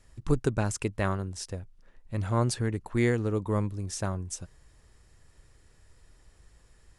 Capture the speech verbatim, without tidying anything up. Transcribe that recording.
He put the basket down on the step, and Hans heard a queer little grumbling sound inside.